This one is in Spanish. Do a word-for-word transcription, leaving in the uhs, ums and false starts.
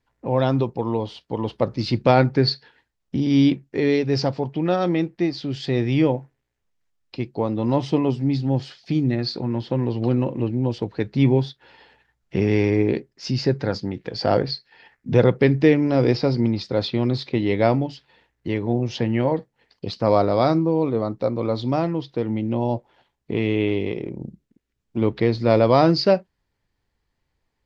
orando por los, por los participantes. Y eh, desafortunadamente sucedió que cuando no son los mismos fines o no son los buenos, los mismos objetivos, eh, sí se transmite, ¿sabes? De repente en una de esas ministraciones que llegamos, llegó un señor, estaba alabando, levantando las manos, terminó eh, lo que es la alabanza